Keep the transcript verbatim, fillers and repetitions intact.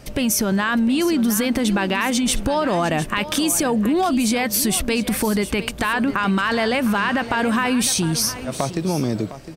inspecionar mil e duzentas bagagens por hora. Aqui, se algum objeto suspeito for detectado, a mala é levada para o raio-x. A partir do momento